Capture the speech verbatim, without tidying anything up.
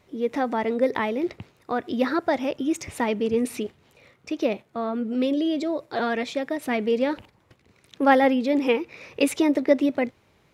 ये था वारंगल आइलैंड और यहाँ पर है ईस्ट साइबेरियन सी, ठीक है। मेनली ये जो रशिया का साइबेरिया वाला रीजन है इसके अंतर्गत ये पड़